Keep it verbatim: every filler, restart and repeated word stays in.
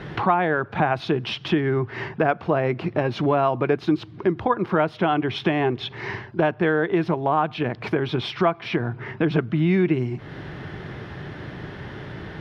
prior passage to that plague as well. But it's important for us to understand that there is a logic, there's a structure, there's a beauty